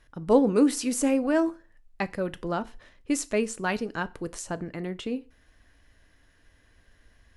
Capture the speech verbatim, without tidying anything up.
A bull moose, you say, Will? Echoed Bluff, his face lighting up with sudden energy.